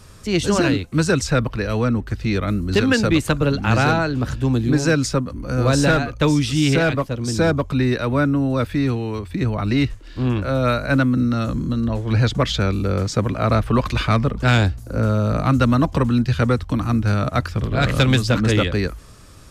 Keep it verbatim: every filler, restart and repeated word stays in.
مازال, مازال سابق لأوانه كثيرا. مازال تم بصبر الآراء المخدوم اليوم مازال سب... ولا سابق توجيه سابق أكثر منه سابق لأوانه وفيه فيه عليه. آه أنا من من نقولهاش برشا صبر الآراء في الوقت الحاضر. آه. آه عندما نقرب الانتخابات تكون عندها أكثر أكثر مصداقية.